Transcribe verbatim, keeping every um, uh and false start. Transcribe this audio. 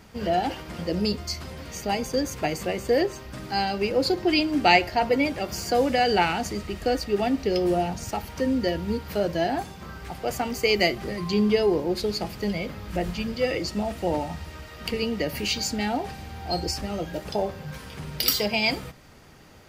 The, the meat, slices by slices. Uh, we also put in bicarbonate of soda last, is because we want to uh, soften the meat further. Of course, some say that uh, ginger will also soften it, but ginger is more for killing the fishy smell or the smell of the pork. Use your hand